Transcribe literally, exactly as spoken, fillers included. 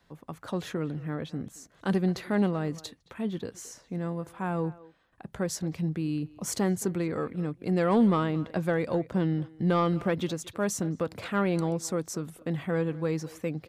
of, of cultural inheritance and of internalized prejudice, you know, of how a person can be ostensibly or, you know, in their own mind, a very open, non-prejudiced person, but carrying all sorts of inherited ways of think